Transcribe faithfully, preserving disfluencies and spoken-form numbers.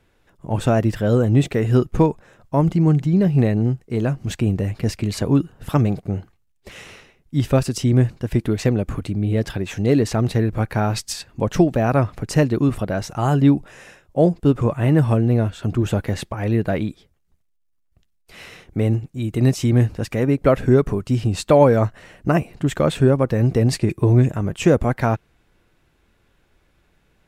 Og så er de drevet af nysgerrighed på, om de mon ligner hinanden, eller måske endda kan skille sig ud fra mængden. I første time der fik du eksempler på de mere traditionelle samtalepodcasts, hvor to værter fortalte ud fra deres eget liv og bød på egne holdninger, som du så kan spejle dig i. Men i denne time, der skal vi ikke blot høre på de historier. Nej, du skal også høre, hvordan danske unge amatørpodcast